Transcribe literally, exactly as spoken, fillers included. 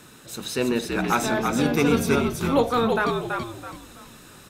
Совсем не е така. Аз съм аз не те не